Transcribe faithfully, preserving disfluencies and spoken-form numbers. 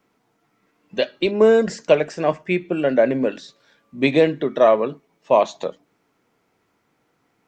The immense collection of people and animals began to travel faster.